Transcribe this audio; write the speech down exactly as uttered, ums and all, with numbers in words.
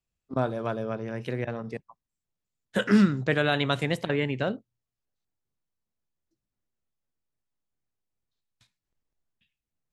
Vale, vale, vale, ya creo que ya lo entiendo. Pero la animación está bien y tal.